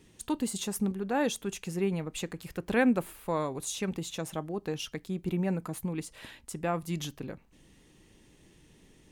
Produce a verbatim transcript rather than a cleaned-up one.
Что ты сейчас наблюдаешь с точки зрения вообще каких-то трендов? Вот с чем ты сейчас работаешь? Какие перемены коснулись тебя в диджитале?